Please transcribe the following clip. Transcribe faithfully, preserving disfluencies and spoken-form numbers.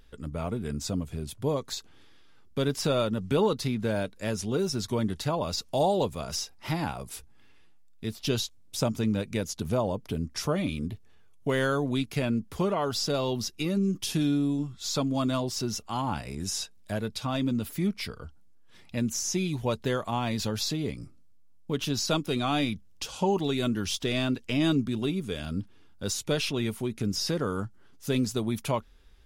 written about it in some of his books. But it's uh, an ability that, as Liz is going to tell us, all of us have. It's just something that gets developed and trained, where we can put ourselves into someone else's eyes at a time in the future and see what their eyes are seeing, which is something I totally understand and believe in, especially if we consider things that we've talked